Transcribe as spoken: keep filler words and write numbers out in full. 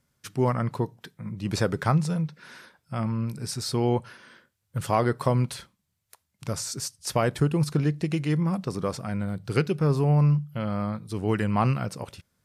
Spuren anguckt, die bisher bekannt sind, ähm, ist es so, in Frage kommt, dass es zwei Tötungsdelikte gegeben hat, also dass eine dritte Person äh, sowohl den Mann als auch die